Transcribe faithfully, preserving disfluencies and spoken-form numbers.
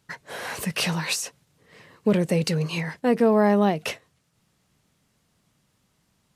The killers. What are they doing here? I go where I like.